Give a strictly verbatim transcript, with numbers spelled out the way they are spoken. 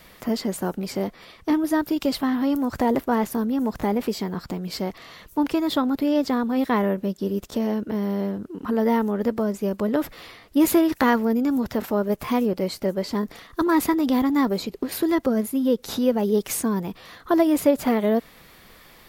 تاش حساب میشه. امروز هم توی کشورهای مختلف با اسامی مختلفی شناخته میشه. ممکنه شما توی یه جمع‌هایی قرار بگیرید که حالا در مورد بازی بلوف یه سری قوانین متفاوت‌تری رو داشته باشن، اما اصلا نگران نباشید، اصول بازی یکیه و یکسانه. حالا یه سری تغییرات